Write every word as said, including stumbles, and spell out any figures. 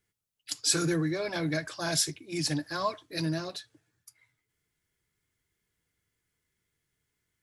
So there we go. Now we've got classic ease and out, in and out.